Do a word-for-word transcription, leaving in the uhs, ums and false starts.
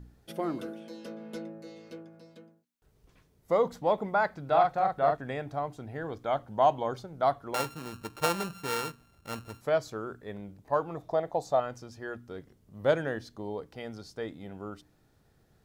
farmers. Folks, welcome back to Doc Talk. Doctor Dan Thompson here with Doctor Bob Larson. Doctor Larson is the Coleman Chair and Professor in the Department of Clinical Sciences here at the Veterinary School at Kansas State University.